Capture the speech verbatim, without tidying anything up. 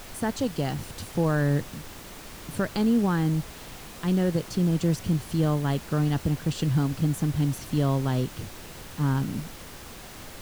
such a gift for for anyone. I know that teenagers can feel like growing up in a Christian home can sometimes feel like um,